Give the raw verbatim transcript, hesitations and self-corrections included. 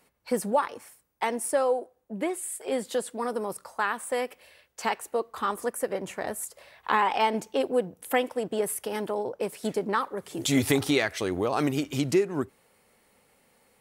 his wife. And so this is just one of the most classic textbook conflicts of interest, uh, and it would frankly be a scandal if he did not recuse himself. Do you think he actually will? I mean, he, he did recuse